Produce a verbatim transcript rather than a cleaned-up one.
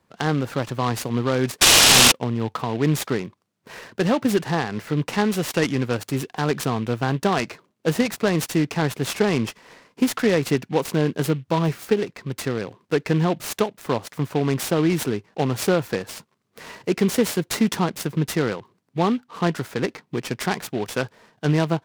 and the threat of ice on the roads and on your car windscreen. But help is at hand from Kansas State University's Alexander Van Dyke. As he explains to Caris Lestrange, he's created what's known as a biophilic material that can help stop frost from forming so easily on a surface. It consists of two types of material, one hydrophilic, which attracts water, and the other